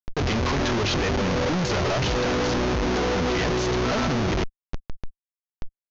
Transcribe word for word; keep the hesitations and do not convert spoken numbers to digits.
den Kulturstätten unserer Stadt. Und jetzt öffnen wir